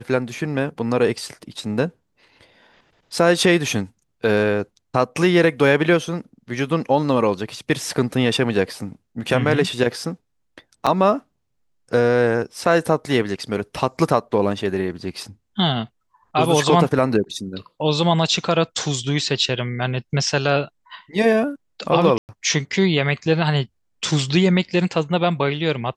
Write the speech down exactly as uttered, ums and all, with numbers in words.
falan düşünme. Bunları eksilt içinden. Sadece şey düşün. Ee, tatlı yiyerek doyabiliyorsun. Vücudun on numara olacak. Hiçbir sıkıntın yaşamayacaksın. Hı Mükemmel hı. yaşayacaksın. Ama ee, sadece tatlı yiyebileceksin. Böyle tatlı tatlı olan şeyleri yiyebileceksin. Ha. Abi Tuzlu o çikolata zaman falan da yok içinde. o zaman açık ara tuzluyu seçerim. Yani mesela Niye ya? Allah abi Allah. çünkü yemeklerin hani tuzlu yemeklerin tadına ben bayılıyorum.